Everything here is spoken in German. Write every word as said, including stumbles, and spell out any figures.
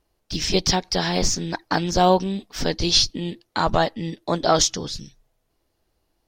Die vier Takte heißen ansaugen, verdichten, arbeiten und ausstoßen.